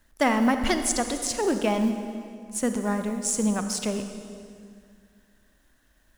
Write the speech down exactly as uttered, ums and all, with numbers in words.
There, my pen stubbed its toe again, said the rider, sitting up straight.